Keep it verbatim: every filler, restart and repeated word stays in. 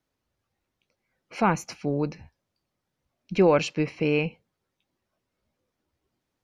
Fast food. Gyors büfé.